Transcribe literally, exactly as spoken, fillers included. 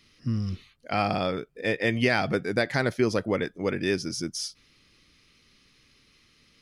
Hmm. Uh, and, and yeah, but that kind of feels like what it what it is. Is it's